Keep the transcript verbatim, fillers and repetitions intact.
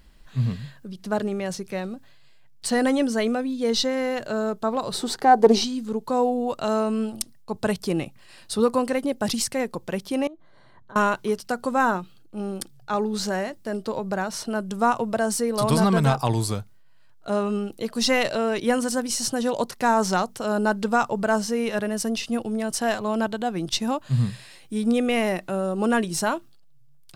mm-hmm. výtvarným jazykem. Co je na něm zajímavé, je, že uh, Pavla Osuska drží v rukou um, kopretiny. Jsou to konkrétně pařížské kopretiny a je to taková um, aluze, tento obraz, na dva obrazy Leonarda. Co to znamená aluze? Um, jakože uh, Jan Zrzavý se snažil odkázat uh, na dva obrazy renesančního umělce Leonarda da Vinciho. Mm-hmm. Jedním je uh, Mona Lisa,